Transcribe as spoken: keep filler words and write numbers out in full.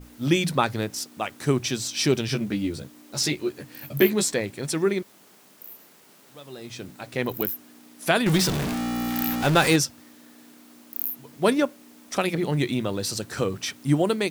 lead magnets that coaches should and shouldn't be using. I see a big mistake, and it's a really revelation I came up with fairly recently, and that is when you're trying to get people on your email list as a coach, you want to make